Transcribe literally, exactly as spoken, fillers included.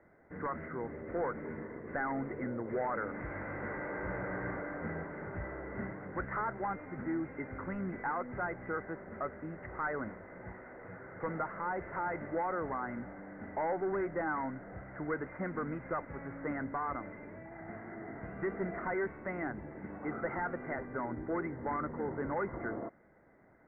structural support found in the water. What Todd wants to do is clean the outside surface of each piling, from the high tide water line all the way down to where the timber meets up with the sand bottom. This entire span is the habitat zone for these barnacles and oysters.